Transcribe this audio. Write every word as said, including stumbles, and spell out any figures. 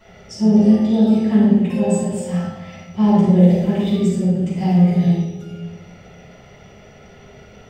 සෞදාර්යාගේ කනපිටුවාසල් සහ පාදවලට කටුචු විසව ප්‍රතිකාර කරයි.